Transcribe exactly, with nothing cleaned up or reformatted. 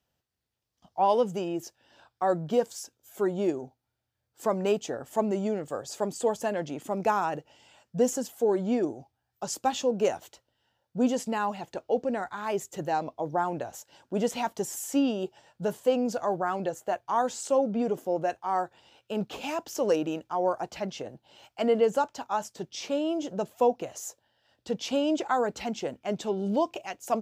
All of these are gifts for you from nature, from the universe, from source energy, from God. This is for you, a special gift. We just now have to open our eyes to them around us. We just have to see the things around us that are so beautiful, that are encapsulating our attention. And it is up to us to change the focus, to change our attention, and to look at something